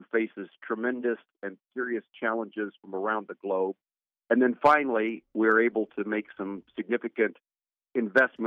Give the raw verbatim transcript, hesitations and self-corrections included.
who faces tremendous and serious challenges from around the globe. And then finally, we're able to make some significant investments